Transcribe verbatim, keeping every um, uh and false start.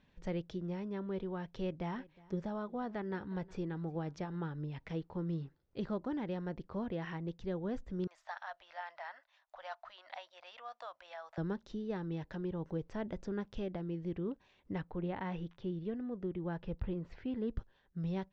tarĩki inyanya mweri wa kenda thutha wa gwathana matĩna mũgwanja ma mĩaka ikũmi. Igongona rĩa mathiko rĩahanĩkire Westminster Abbey, London, kũrĩa Queen aigĩrĩirwo thũmbĩ ya ũthamaki ya mĩaka mĩrongo ĩtandatũ na kenda mĩthiru na kũrĩa ahikĩirio nĩ mũthuri wake Prince Philip mĩaka